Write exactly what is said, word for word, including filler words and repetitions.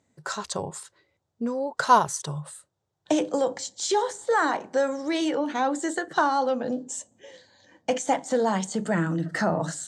cut off, nor cast off. It looks just like the real Houses of Parliament, except a lighter brown, of course.